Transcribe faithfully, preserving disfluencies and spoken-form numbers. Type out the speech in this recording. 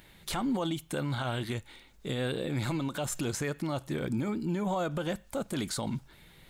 kan vara lite den här eh, ja, men rastlösheten att nu, nu har jag berättat det liksom.